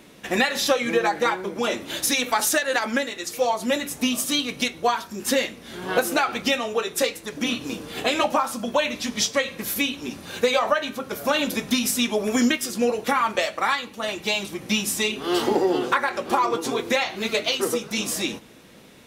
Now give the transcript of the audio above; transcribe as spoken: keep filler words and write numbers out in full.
And that'll show you that I got the win. See, if I said it, I meant it. As far as minutes, D C could get Washington. Let's not begin on what it takes to beat me. Ain't no possible way that you can straight defeat me. They already put the flames to D C, but when we mix it's Mortal Kombat. But I ain't playing games with D C. I got the power to adapt, nigga, A C D C.